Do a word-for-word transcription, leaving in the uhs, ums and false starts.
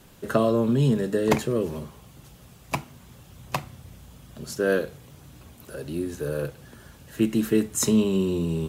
They call on me in the day of trouble. What's that? I'd use that. fifty fifteen.